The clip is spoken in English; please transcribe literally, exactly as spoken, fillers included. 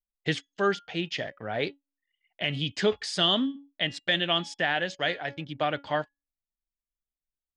his first paycheck, right? And he took some and spent it on status, right? I think he bought a car